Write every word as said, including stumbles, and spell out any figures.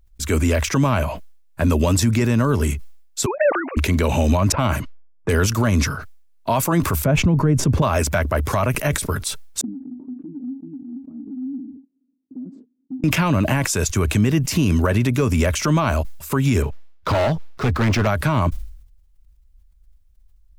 go the extra mile, and the ones who get in early so everyone can go home on time. There's Grainger, offering professional-grade supplies backed by product experts. So you can count on access to a committed team ready to go the extra mile for you. Call, click Grainger dot com,